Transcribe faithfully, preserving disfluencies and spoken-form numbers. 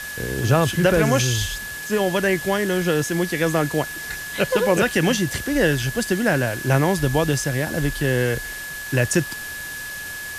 Euh, genre plus D'après moi, je, on va dans les coins, là, je, c'est moi qui reste dans le coin. Ça pour dire que moi, j'ai trippé, je sais pas si tu as vu la, la, l'annonce de boîte de céréales avec euh, la petite